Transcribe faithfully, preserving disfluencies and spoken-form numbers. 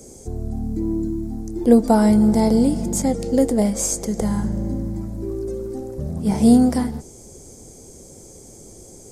luba endal lihtsalt lõdvestuda ja hingata